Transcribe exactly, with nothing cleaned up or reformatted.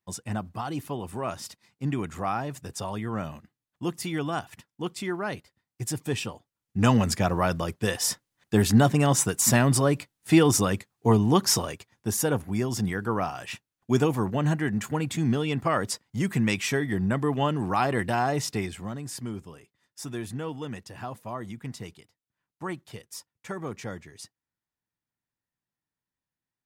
and a body full of rust into a drive that's all your own. Look to your left. Look to your right. It's official. No one's got a ride like this. There's nothing else that sounds like, feels like, or looks like the set of wheels in your garage. With over one hundred twenty-two million parts, you can make sure your number one ride or die stays running smoothly. So there's no limit to how far you can take it. Brake kits, turbochargers.